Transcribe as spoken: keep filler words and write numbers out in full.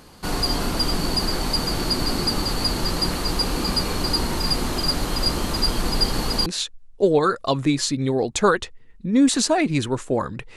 or of the seigneurial turret, new societies were formed,